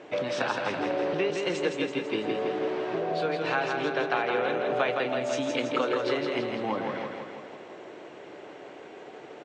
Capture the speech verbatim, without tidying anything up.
niya sa akin. This is the beauty pill. So it has glutathione, vitamin C, and collagen, and more.